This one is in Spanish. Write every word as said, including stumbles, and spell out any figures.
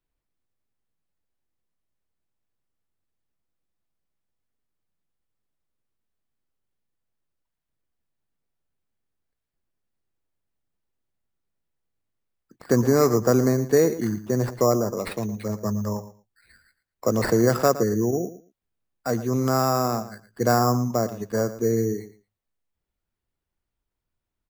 Te entiendo totalmente y tienes toda la razón. O sea, cuando, cuando se viaja a Perú hay una gran variedad de,